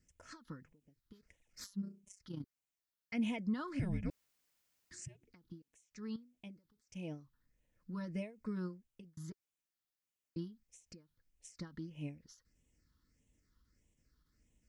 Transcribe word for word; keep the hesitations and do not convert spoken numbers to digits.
covered with a thick, smooth skin, and had no hair at all, except at the extreme end of its tail, where there grew exactly stiff, stubby hairs.